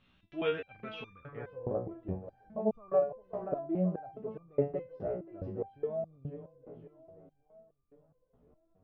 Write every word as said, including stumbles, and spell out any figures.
puede resolver toda la cuestión. Vamos a hablar, vamos a hablar también de la situación de Texas, la situación